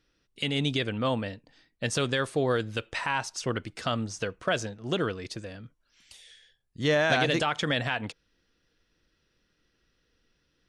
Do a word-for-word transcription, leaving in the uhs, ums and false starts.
in any given moment. And so therefore the past sort of becomes their present, literally, to them. Yeah. Like in I a think... Doctor Manhattan.